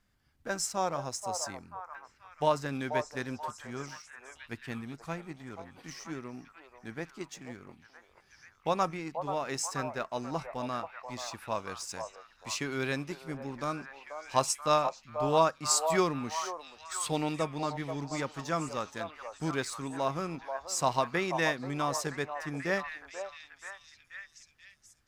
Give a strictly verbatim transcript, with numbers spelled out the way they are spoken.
Ben Sara hastasıyım. Bazen nöbetlerim tutuyor ve kendimi kaybediyorum, düşüyorum, nöbet geçiriyorum. Bana bir dua etsen de Allah bana bir şifa verse. Bir şey öğrendik mi buradan? Hasta dua istiyormuş. Sonunda buna bir vurgu yapacağım zaten. Bu Resulullah'ın sahabeyle münasebetinde